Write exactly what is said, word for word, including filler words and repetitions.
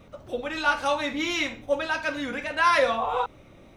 ผมไม่ได้รักเขาไงพี่คนไม่รักกันจะอยู่ด้วยกันได้เหรอ